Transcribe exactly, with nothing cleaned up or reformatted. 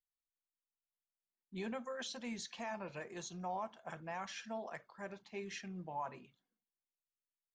Universities Canada is not a national accreditation body.